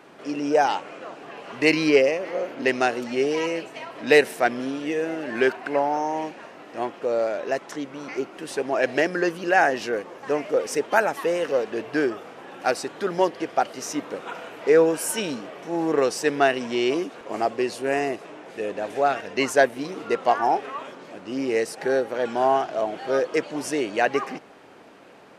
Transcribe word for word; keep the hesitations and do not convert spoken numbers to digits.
Il y a derrière les mariés, leurs familles, le clan, donc euh, la tribu et tout ce monde, et même le village. Donc euh, ce n'est pas l'affaire de deux, alors, c'est tout le monde qui participe. Et aussi, pour se marier, on a besoin de, d'avoir des avis des parents. On dit, est-ce que vraiment on peut épouser? Il y a des critères.